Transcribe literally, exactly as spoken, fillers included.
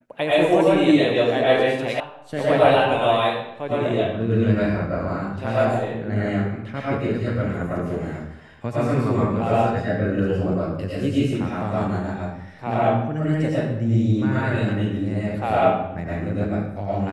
ไอโฟนก็ดีอย่างเดียวไอโอเอสใช้ใช้ไวรัสน้อยข้อดีอ่ะมันลื่นเลยครับแต่ว่าถ้าในถ้าเปรียบเทียบกับทางซัมซุงนะครับเพราะซัมซุงมันก็ใช้เป็นเรื่องของแบบเอสยี่สิบครับตอนนั้นนะครับครับคนนั้นจะดีมากเลยในนี้ครับหมายถึงเรื่องแบบออน